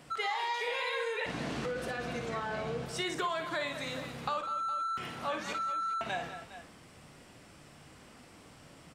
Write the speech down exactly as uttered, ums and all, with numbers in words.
Dang! Bro's acting wild. She's going crazy. Oh, oh, oh, oh.